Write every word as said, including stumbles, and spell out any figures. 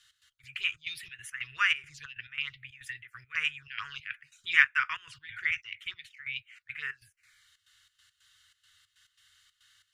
if you can't use him in the same way, if he's going to demand to be used in a different way, you not only have to, you have to almost recreate that chemistry, because